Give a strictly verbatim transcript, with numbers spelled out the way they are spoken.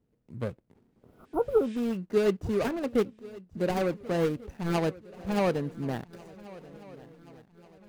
but I think it would be good to. I'm gonna pick that I would play Pal- Paladins next.